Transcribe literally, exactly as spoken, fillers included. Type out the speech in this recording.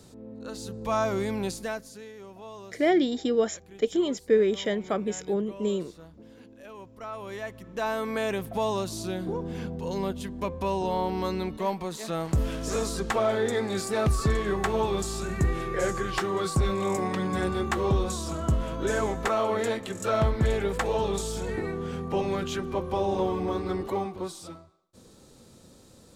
Clearly, he was taking inspiration from his own name. Я кидаю мере в полосы, полночи по поломанным компасам. Засыпаю, и мне снятся ее волосы. Я кричу во сне, но у меня нет голоса. Лево-право я кидаю мере в полосы, полночи по поломанным компасам.